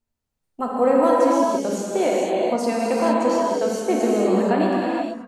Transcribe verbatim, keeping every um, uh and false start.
まあ、これは知識として、星読みとか知識として自分の中に